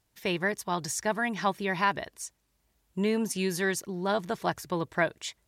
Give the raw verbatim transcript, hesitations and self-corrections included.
favorites while discovering healthier habits. Noom's users love the flexible approach,